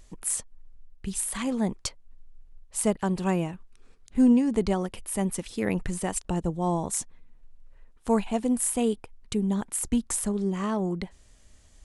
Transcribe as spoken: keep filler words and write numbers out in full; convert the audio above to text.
"Be silent," said Andrea, who knew the delicate sense of hearing possessed by the walls. "For heaven's sake, do not speak so loud."